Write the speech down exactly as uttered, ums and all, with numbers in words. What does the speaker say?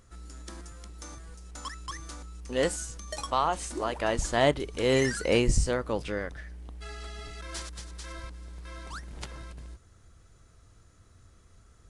This boss, like I said, is a circle jerk.